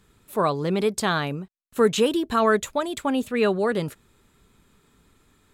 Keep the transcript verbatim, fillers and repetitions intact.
For a limited time, for J D Power twenty twenty-three award information,